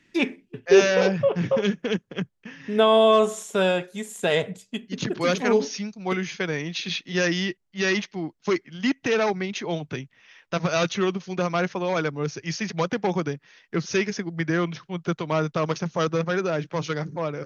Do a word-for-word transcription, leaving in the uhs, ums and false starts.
É... Nossa, que sad. E, tipo, eu acho que eram cinco molhos diferentes. E aí, e aí, tipo, foi literalmente ontem. Tava, ela tirou do fundo do armário e falou: olha, amor, isso tem mó tempo, eu sei que você me deu, não desculpa ter tomado e tal, mas tá fora da validade, posso jogar fora?